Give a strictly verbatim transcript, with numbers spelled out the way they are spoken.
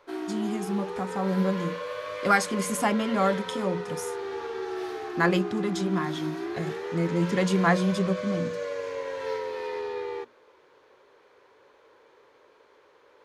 de, em resumo, o que tá falando ali. Eu acho que ele se sai melhor do que outras. Na leitura de imagem. É, na leitura de imagem e de documento.